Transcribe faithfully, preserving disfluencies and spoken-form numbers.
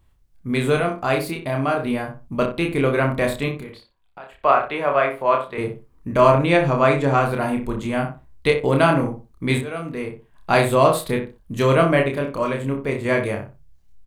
ਮਿਜ਼ੋਰਮ ਆਈ C M R ਦੀਆਂ ਬੱਤੀ kilogram testing kits ਅੱਜ ਭਾਰਤੀ ਹਵਾਈ ਫ਼ੌਜ ਦੇ ਡੌਰਨੀਅਰ ਹਵਾਈ ਜਹਾਜ਼ ਰਾਹੀਂ ਪੁੱਜੀਆਂ ਤੇ ਉਨ੍ਹਾਂ ਨੂੰ ਮਿਜ਼ੋਰਮ ਦੇ ਆਈਜ਼ੌਲ ਸਥਿਤ ਜ਼ੋਰਮ ਮੈਡੀਕਲ ਕਾਲਜ ਨੂੰ ਭੇਜਿਆ ਗਿਆ।